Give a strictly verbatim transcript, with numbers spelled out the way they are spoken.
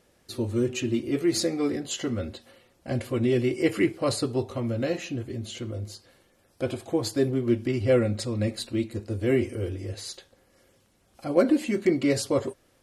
for virtually every single instrument and for nearly every possible combination of instruments. But of course then we would be here until next week at the very earliest. I wonder if you can guess what